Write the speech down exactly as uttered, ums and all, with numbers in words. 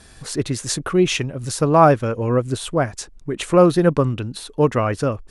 It is the secretion of the saliva or of the sweat, which flows in abundance or dries up.